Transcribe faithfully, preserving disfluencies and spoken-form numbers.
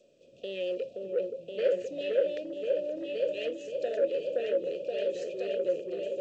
And with this meeting, I started from the first